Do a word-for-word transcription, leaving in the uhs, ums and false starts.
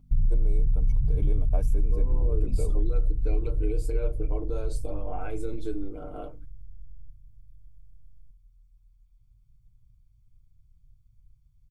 فيلم ايه؟ انت مش كنت قايل لي انك عايز تنزل اه وهتبدأ لسه وكده؟ والله كنت اقول لك لسه جاي في الحوار ده يا اسطى. عايز انزل آه،